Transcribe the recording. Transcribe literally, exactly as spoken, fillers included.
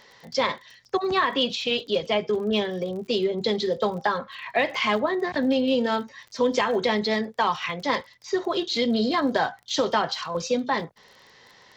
战，东亚地区也再度面临地缘政治的动荡，而台湾的命运呢，从甲午战争到韩战，似乎一直谜样的受到朝鲜半